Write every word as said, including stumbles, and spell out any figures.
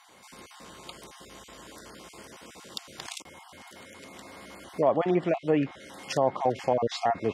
Right, when you've let the charcoal fire establish